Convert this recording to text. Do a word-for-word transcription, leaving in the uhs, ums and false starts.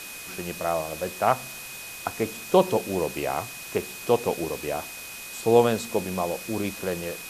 porušenie práva veta. A keď toto urobia, keď toto urobia, Slovensko by malo urýchlene